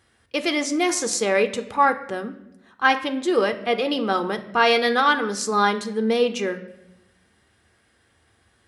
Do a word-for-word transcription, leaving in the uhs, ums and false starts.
If it is necessary to part them, I can do it at any moment by an anonymous line to the Major.